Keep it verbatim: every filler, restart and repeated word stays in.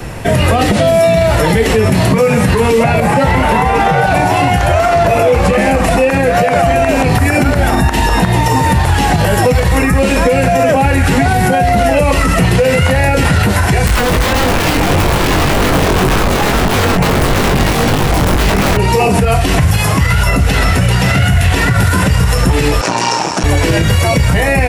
And make this bonus go around the circle. Hello, Jeff's there. Jeff's standing on the field. That's looking pretty good. It's good for the body. We can set them up. There's Jeff. Yes, close up. And